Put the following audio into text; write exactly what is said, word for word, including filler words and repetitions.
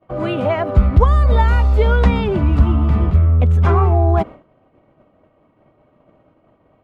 We have one life to live. It's always